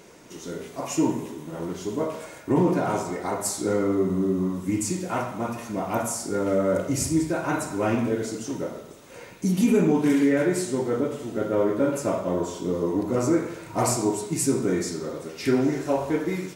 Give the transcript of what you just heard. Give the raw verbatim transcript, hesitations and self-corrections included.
זה אבסורד, უმრავლესობა, რომელთა აზრი არც ვიცით, მათ ხმა არც ისმის და არც გვაინტერესებს ზოგადად. იგივე მოდელი არის ზოგადად თუ გადავიდეთ საფაროს რუგაზე, არსებობს ისევ და ისევ რაღაცა ჩვენი ხალხები